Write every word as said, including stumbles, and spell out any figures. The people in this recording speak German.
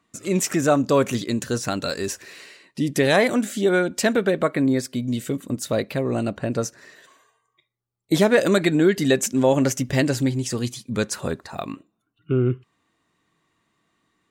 insgesamt deutlich interessanter ist. Die drei und vier Tampa Bay Buccaneers gegen die fünf und zwei Carolina Panthers. Ich habe ja immer genölt die letzten Wochen, dass die Panthers mich nicht so richtig überzeugt haben. Mhm.